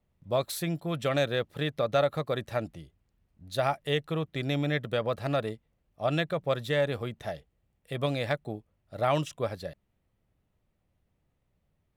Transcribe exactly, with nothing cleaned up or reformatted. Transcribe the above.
ବକ୍ସିଂକୁ ଜଣେ ରେଫରୀ ତଦାରଖ କରିଥାନ୍ତି, ଯାହା ଏକରୁ ତିନି ମିନିଟ୍ ବ୍ୟବଧାନରେ ଅନେକ ପର୍ଯ୍ୟାୟରେ ହୋଇଥାଏ ଏବଂ ଏହାକୁ 'ରାଉଣ୍ଡ୍ସ୍' କୁହାଯାଏ ।